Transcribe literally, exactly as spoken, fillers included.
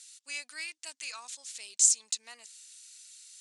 We agreed that the awful fate seemed to menace